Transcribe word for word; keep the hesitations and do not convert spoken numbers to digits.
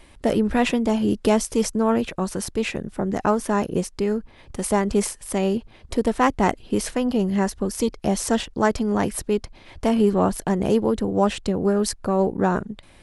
The impression that he gets his knowledge or suspicion from the outside is due, the scientists say, to the fact that his thinking has proceeded at such lightning-like speed that he was unable to watch the wheels go round.